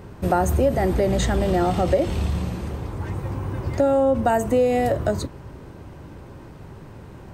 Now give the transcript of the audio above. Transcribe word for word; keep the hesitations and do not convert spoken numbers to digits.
বাস দিয়ে দেন প্লেনের সামনে নেওয়া হবে। তো বাস দিয়ে